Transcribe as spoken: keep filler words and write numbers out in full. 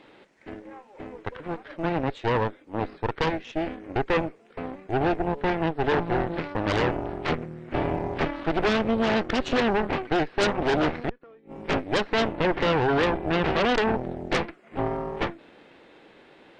Так вот, мы начало, мой сверкающий бетон, и выгнутый на взлете самолет. Судьба меня качала, и сам я не святой, я сам только уемный поворот.